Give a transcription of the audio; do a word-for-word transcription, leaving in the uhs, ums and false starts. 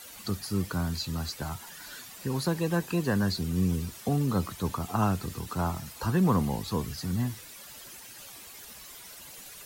と痛感しました。で、お酒だけじゃなしに音楽とかアートとか食べ物もそうですよね。